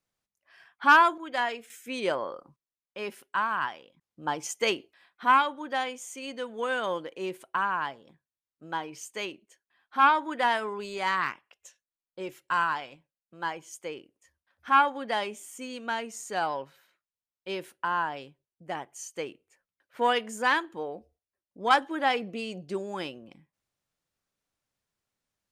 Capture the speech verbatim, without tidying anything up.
How would I feel if I, my state? How would I see the world if I, my state? How would I react if I, my state? How would I see myself if I, that state? For example, what would I be doing